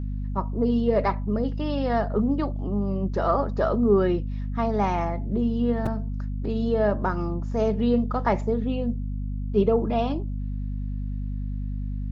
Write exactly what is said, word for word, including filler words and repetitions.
hoặc đi đặt mấy cái ờ, ứng dụng chở chở người, hay là đi ờ, đi ờ, bằng xe riêng, có tài xế riêng thì đâu đáng.